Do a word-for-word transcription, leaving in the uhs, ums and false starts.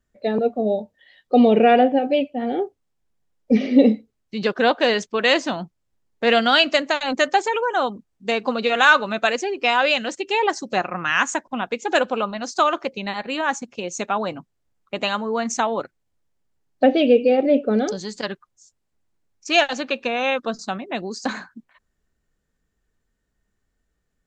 quedando como, como rara esa pizza, ¿no? Y yo creo que es por eso. Pero no, intenta, intenta hacerlo, bueno, de como yo la hago. Me parece que queda bien. No es que quede la super masa con la pizza, pero por lo menos todo lo que tiene arriba hace que sepa bueno, que tenga muy buen sabor. Así que quede rico, ¿no? Entonces, te rec- sí, hace que quede, pues a mí me gusta.